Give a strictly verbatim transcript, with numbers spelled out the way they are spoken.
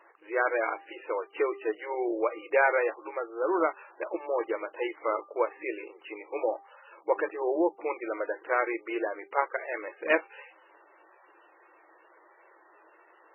ziara ya afisa wa cheo cha juu wa idara ya huduma za dharura ya Umoja wa Mataifa kuwasili nchini humo. Wakati huo kundi la madaktari bila mipaka M S F